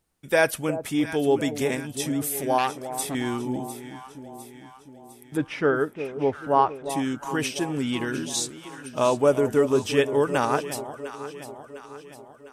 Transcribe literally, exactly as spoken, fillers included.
that's when that's, people that's will begin to flock to the church, will flock to Christian leaders, uh, whether they're legit or not.